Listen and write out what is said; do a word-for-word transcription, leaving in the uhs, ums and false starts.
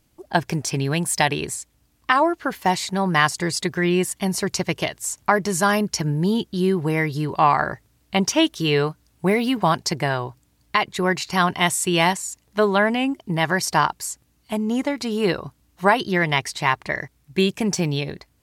of continuing studies. Our professional master's degrees and certificates are designed to meet you where you are and take you where you want to go. At Georgetown S C S, the learning never stops, and neither do you. Write your next chapter. Be continued